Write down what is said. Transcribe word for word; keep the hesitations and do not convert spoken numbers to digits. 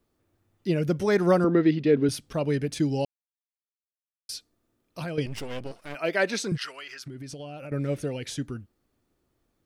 you know, the Blade Runner movie he did was probably a bit too long. It's highly enjoyable. Like, I just enjoy his movies a lot. I don't know if they're like super